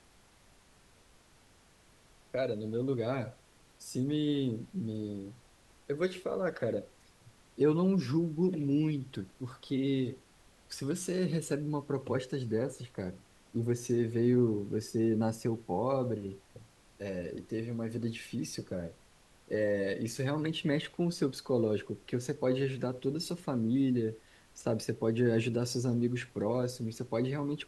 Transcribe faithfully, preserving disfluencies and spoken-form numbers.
Cara, no meu lugar, se me, me... Eu vou te falar, cara, eu não julgo muito, porque se você recebe uma proposta dessas, cara, e você veio, você nasceu pobre, é, e teve uma vida difícil, cara, é, isso realmente mexe com o seu psicológico, porque você pode ajudar toda a sua família, sabe? Você pode ajudar seus amigos próximos, você pode realmente